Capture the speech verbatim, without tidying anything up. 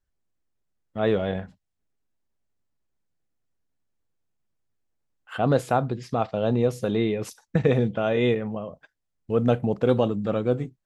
ايوه ايوه. خمس ساعات بتسمع في اغاني يا اسطى؟ ليه يا اسطى؟ انت ايه، ما- ودنك مطربه للدرجه دي؟